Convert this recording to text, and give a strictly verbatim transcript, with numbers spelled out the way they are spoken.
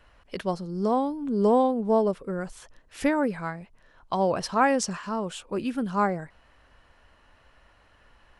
It was a long, long wall of earth, very high, oh, as high as a house or even higher.